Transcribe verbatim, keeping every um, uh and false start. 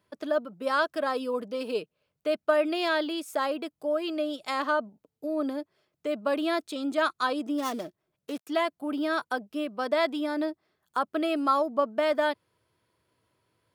मतलब ब्याह् कराई ओड़दे हे ते पढ़ने आह्‌ली साइड कोई नेईं ऐहा हून ते बड़ियां चेंजां आई दियां न इसलै कुड़ियां अग्गें बधै दियां न अपने माऊ बब्बै दा